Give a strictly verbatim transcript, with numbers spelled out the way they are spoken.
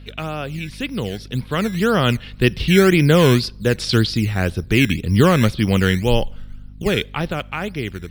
uh, he signals in front of Euron that he already knows that Cersei has a baby. And Euron must be wondering, well, wait, I thought I gave her the